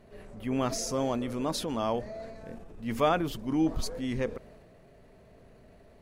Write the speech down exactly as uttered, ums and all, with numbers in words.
de uma ação a nível nacional, de vários grupos que representam